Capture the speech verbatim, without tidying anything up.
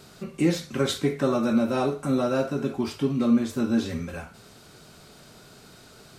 És respecte a la de Nadal en la data de costum del mes de desembre.